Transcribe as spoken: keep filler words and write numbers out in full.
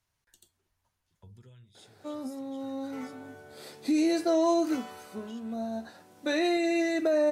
Obronić się przestać. He's no good for my baby.